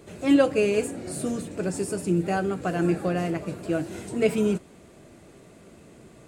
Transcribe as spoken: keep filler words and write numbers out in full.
en lo que es sus procesos internos para mejora de la gestión. En definitiva,